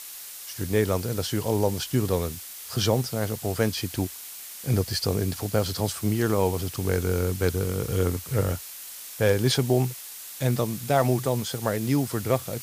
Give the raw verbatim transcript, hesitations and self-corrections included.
stuurt Nederland, en dan sturen alle landen sturen dan een gezant naar zo'n conventie toe. En dat is dan in volgens mij was het Hans van Mierlo, was het toen bij de bij de uh, uh, bij Lissabon. En dan daar moet dan zeg maar een nieuw verdrag uit